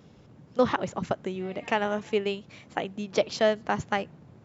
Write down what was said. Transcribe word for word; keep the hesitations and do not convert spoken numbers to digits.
no help is offered to you that kind of a feeling it's like dejection plus like